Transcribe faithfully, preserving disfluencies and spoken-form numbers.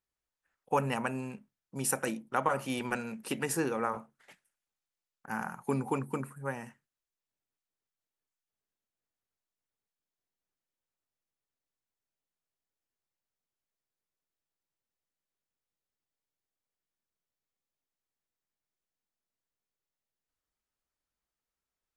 คนเนี่ยมันมีสติแล้วบางทีมันคิดไม่ซื่อกับเราอ่าคุณคุณคุณคุณแม่